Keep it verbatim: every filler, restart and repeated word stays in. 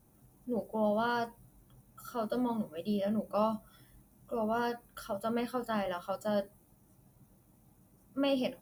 หนูกลัวว่าเขาจะมองหนูไม่ดีแล้วหนูก็กลัวว่าเขาจะไม่เข้าใจแล้วเขาจะไม่เห็น